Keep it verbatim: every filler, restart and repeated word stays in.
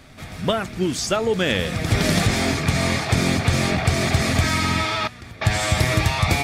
Marcos Salomé.